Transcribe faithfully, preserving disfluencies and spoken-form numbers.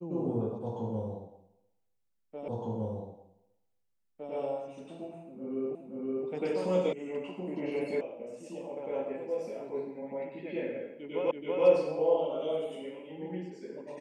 Oh, euh, pas comment, pas comment. Enfin, je trouve, euh, euh, pour être honnête, je trouve que je fais, bah, si on perd des fois, c'est à cause de mon coéquipier. Mais de base, de base, moi, là, je suis en limite, c'est